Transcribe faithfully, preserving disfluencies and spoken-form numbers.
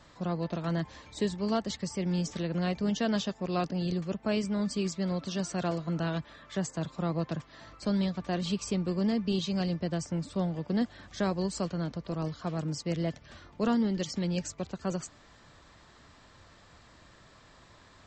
курап отурганы сөз болот. Ички иштер министрлигинин айтуунча, нашакорлордун элүү бир пайызын он сегиз бен отуз жаш аралыгындагы жаштар курап отур. Сонун менен катар жексенби күнү Бейжиң Олимпиадасынын соңку күнү жабылуу салтанаты тууралуу кабарыбыз берилет. Уран өндүрүшү менен экспорту Казакстан